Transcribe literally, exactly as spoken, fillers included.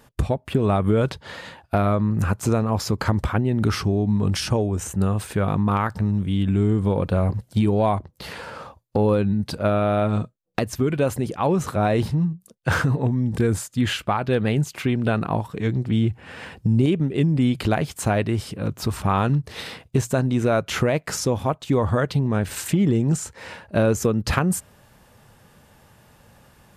popular wird, ähm, hat sie dann auch so Kampagnen geschoben und Shows, ne, für Marken wie Löwe oder Dior. Und äh, als würde das nicht ausreichen, um das, die Sparte Mainstream dann auch irgendwie neben Indie gleichzeitig äh, zu fahren, ist dann dieser Track So Hot You're Hurting My Feelings, äh, so ein Tanz